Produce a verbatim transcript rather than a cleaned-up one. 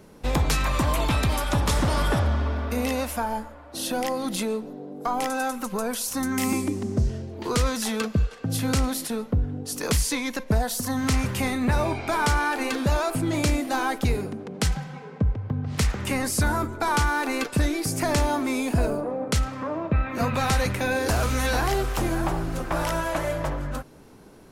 If I showed you all of the worst in me, would you choose to still see the best in me? Can nobody love me like you? Can somebody please tell me who? Nobody could love me like you. Nobody.